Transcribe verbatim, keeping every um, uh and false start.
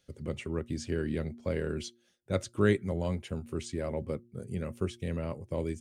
with a bunch of rookies here, young players. That's great in the long term for Seattle, but you know, first game out with all these